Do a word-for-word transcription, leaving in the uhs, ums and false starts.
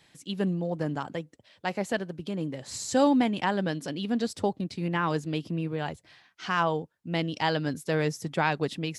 It's even more than that. Like, like I said at the beginning, there's so many elements, and even just talking to you now is making me realize how many elements there is to drag, which makes